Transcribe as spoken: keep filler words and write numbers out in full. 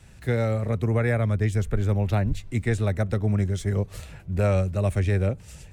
que retrobaré ara mateix després de molts anys i que és la cap de comunicació de, de la Fageda,